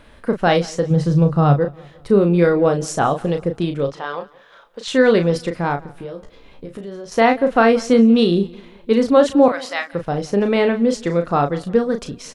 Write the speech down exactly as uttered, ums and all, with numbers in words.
"Sacrifice," said Missus Micawber, "to immure one's self in a cathedral town. But surely, Mister Copperfield, if it is a sacrifice in me, it is much more a sacrifice in a man of Mister Micawber's abilities."